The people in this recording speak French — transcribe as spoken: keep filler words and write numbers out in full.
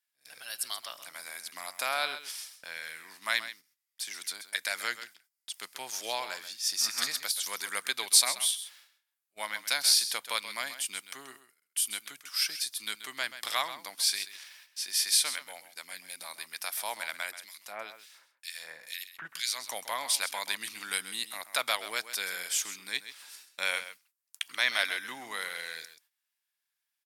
La maladie mentale. La maladie mentale, euh, ou même, tu sais, je veux dire, être aveugle, tu peux pas voir la vie. C'est, c'est mm-hmm. triste parce que tu vas développer d'autres sens. Ou en même temps, si tu n'as pas de main, tu ne peux, tu ne peux toucher, tu, tu ne peux même prendre. Donc, c'est, c'est, c'est ça. Mais bon, évidemment, il met dans des métaphores, mais la maladie mentale euh, est plus présente qu'on pense. La pandémie nous l'a mis en tabarouette euh, sous le nez. Euh, même à Leloup, euh,